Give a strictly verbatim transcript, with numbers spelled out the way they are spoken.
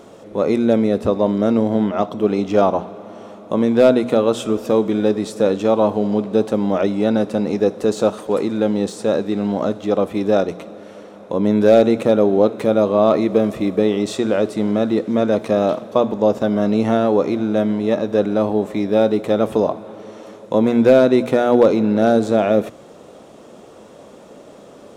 وإن لم يتضمنهم عقد الإجارة. ومن ذلك غسل الثوب الذي استأجره مدة معينة إذا اتسخ وإن لم يستأذن المؤجر في ذلك. ومن ذلك لو وكل غائبا في بيع سلعة ملك قبض ثمنها وإن لم يأذن له في ذلك لفظا. ومن ذلك وإن نازع في